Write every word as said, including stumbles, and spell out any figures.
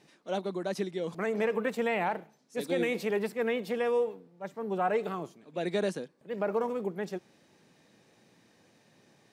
और आपका गोटा छिल के हो। नहीं मेरे गुड्डे छिले यार, जिसके नहीं छिले, जिसके नहीं छिले वो बचपन गुजारा ही कहाँ उसने। बर्गर है सर। अरे बर्गरों के भी घुटने छिले।